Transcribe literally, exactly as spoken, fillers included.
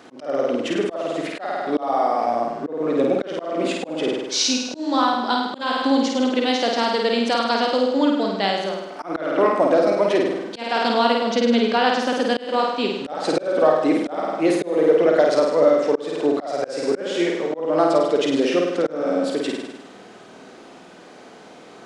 Mutarea la domiciliu va justifica la locul lui de muncă și va primi și concediu. Și cum am, până atunci, până primește acea adeverință, angajatorul cum îl pontează? Angajatorul pontează în concediu. Chiar dacă nu are concediu medical, acesta se dă retroactiv. Da, se dă retroactiv, da. Este o legătură care s-a folosit cu Casa de Asigurări și ordonanța o sută cincizeci și opt specific.